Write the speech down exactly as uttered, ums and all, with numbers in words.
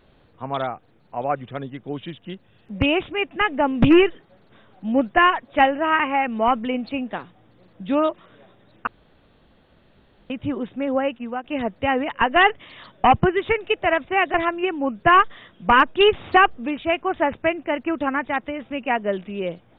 हमारा आवाज उठाने की कोशिश की। देश में इतना गंभीर मुद्दा चल रहा है मॉब लिंचिंग का, जो थी उसमें हुआ एक युवा की हत्या हुई। अगर ऑपोजिशन की तरफ से अगर हम ये मुद्दा बाकी सब विषय को सस्पेंड करके उठाना चाहते हैं, इसमें क्या गलती है?